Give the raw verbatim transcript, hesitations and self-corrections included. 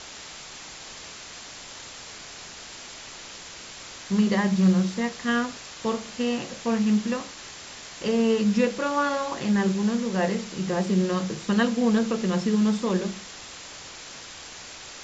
Mira, yo no sé acá porque, por ejemplo, eh, yo he probado en algunos lugares, y te voy a decir, no, son algunos porque no ha sido uno solo,